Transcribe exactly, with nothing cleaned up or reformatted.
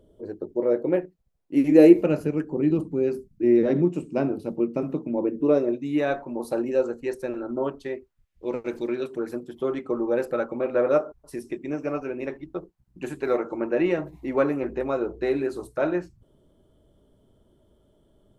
pues se te ocurra de comer. Y de ahí para hacer recorridos, pues eh, hay muchos planes, o sea, pues tanto como aventura en el día, como salidas de fiesta en la noche, o recorridos por el centro histórico, lugares para comer. La verdad, si es que tienes ganas de venir a Quito, yo sí te lo recomendaría. Igual en el tema de hoteles, hostales,